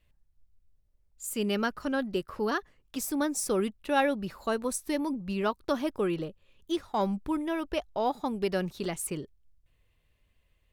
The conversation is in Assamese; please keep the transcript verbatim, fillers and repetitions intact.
চিনেমাখনত দেখুওৱা কিছুমান চৰিত্ৰ আৰু বিষয়বস্তুৱে মোক বিৰক্তহে কৰিলে। ই সম্পূৰ্ণৰূপে অসংবেদনশীল আছিল।